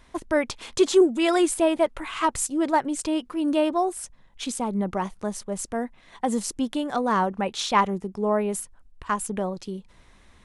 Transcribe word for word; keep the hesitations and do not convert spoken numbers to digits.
"Cuthbert, did you really say that perhaps you would let me stay at Green Gables?" she said in a breathless whisper, as if speaking aloud might shatter the glorious possibility.